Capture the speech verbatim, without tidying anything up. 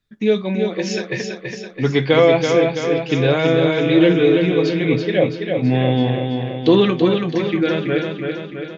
Digo, como es, es, es, lo que acaba de hacer es que le da libre albedrío para hacer lo que quiera, como todo lo puedo modificar a través